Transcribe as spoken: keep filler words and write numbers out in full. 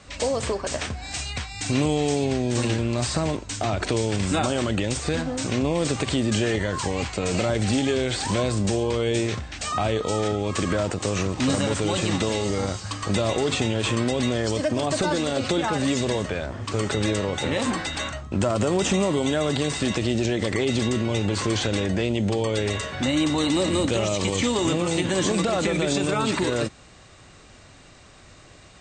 Кого слухати? Ну, на самом... А, кто да. в моем агентстве? Uh-huh. Ну, это такие диджеи, как вот Drive Dealers, Best Boy, ай о, вот ребята тоже ну, работают очень долго. Да, очень-очень модные. Вот, но особенно только в Европе. Только в Европе. Реально? Да, да, очень много. У меня в агентстве такие диджеи, как Эдди Гуд, может быть, слышали, Дэнни Бой. Дэнни Бой, ну, ну да, трошечки вот. чули, ви ну, просто єдине, що ну, ми да, хотіли да, більше да, зранку.